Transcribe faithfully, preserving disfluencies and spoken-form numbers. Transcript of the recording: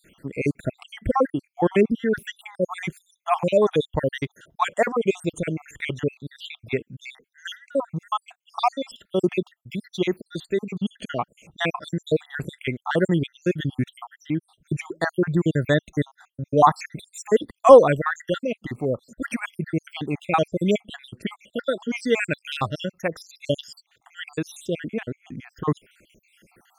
a party, or maybe you're thinking of a holiday party, whatever it is that's on your schedule, you should get there. Number one, highest voted D J for the state of Utah. Now, I know you're thinking, I don't even live in Utah with you. Did you ever do an event in Washington State? Oh, I've already done that before. Would you like to do an event in California? Louisiana, uh-huh, Texas, yes. Uh, yeah, yeah,